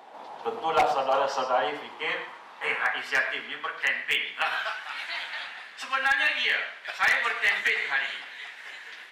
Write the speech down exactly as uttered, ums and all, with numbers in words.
Betullah saudara-saudari fikir, eh nak inisiatif ni berkempen. Sebenarnya iya, saya berkempen hari ini.